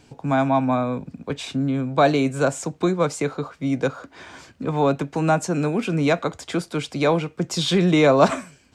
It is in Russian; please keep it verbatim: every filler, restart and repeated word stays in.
Моя мама очень болеет за супы во всех их видах. Вот, и полноценный ужин, и я как-то чувствую, что я уже потяжелела.